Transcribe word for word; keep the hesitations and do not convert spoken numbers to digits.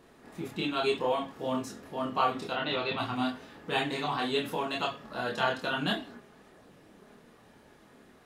fifteen වගේ phones phone පාවිච්චි කරන්න. ඒ වගේම හැම බ්‍රෑන්ඩ් එකකම high end ෆෝන් එකක් charge කරන්න